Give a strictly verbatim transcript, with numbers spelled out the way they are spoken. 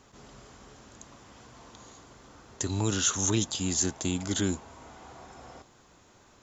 ты можешь выйти из этой игры